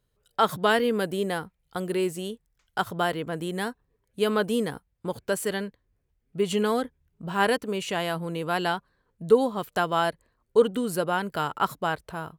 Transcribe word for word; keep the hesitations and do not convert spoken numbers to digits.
اخبار مدینہ انگریزی اخبار مدینہ یا مدینہ مختصراً بجنور، بھارت میں شائع ہونے والا دو ہفتہ وار اردو زبان کا اخبار تھا۔